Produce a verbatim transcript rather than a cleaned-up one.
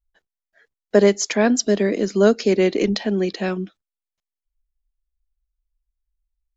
But its transmitter is located in Tenleytown.